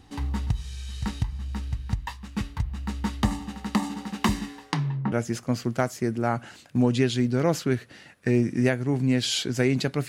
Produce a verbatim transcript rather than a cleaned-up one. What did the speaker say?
Raz jest konsultacje dla młodzieży i dorosłych, jak również zajęcia profesjonalne.